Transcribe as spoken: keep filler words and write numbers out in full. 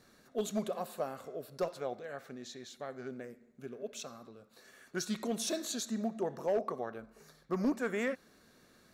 ons moeten afvragen of dat wel de erfenis is waar we hun mee willen opzadelen. Dus die consensus die moet doorbroken worden. We moeten weer